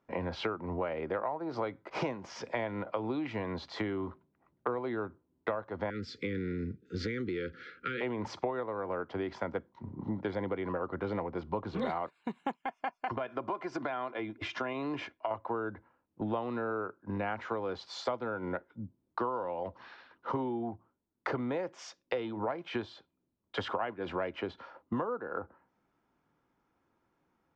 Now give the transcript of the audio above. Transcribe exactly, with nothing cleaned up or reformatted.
in a certain way. There are all these like hints and allusions to earlier dark events in Zambia. I mean, spoiler alert to the extent that there's anybody in America who doesn't know what this book is about. But the book is about a strange, awkward, loner, naturalist, Southern girl who commits a righteous, described as righteous, murder